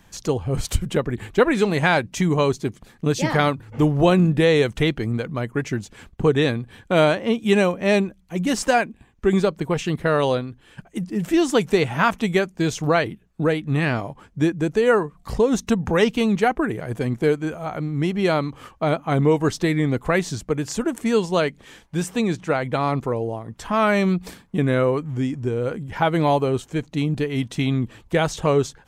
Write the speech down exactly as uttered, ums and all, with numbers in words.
still host of Jeopardy. Jeopardy's only had two hosts, if, unless you yeah. count the one day of taping that Mike Richards put in. Uh, and, you know, and I guess that brings up the question, Carolyn. It, it feels like they have to get this right right now. That that they are close to breaking Jeopardy. I think they're, they're, uh, maybe I'm uh, I'm overstating the crisis, but it sort of feels like this thing is dragged on for a long time. You know, the the having all those fifteen to eighteen guest hosts